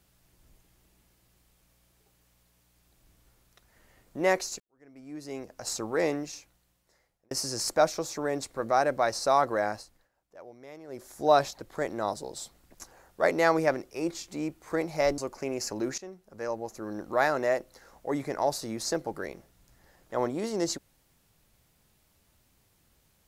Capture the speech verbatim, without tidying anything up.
Next, we're going to be using a syringe. This is a special syringe provided by Sawgrass that will manually flush the print nozzles. Right now we have an H D print head nozzle cleaning solution available through Ryonet, or you can also use Simple Green. Now when using this,